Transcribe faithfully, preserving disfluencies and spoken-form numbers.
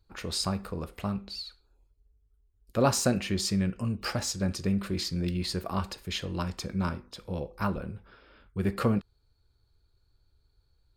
natural cycle of plants. The last century has seen an unprecedented increase in the use of artificial light at night, or A L A N, with a current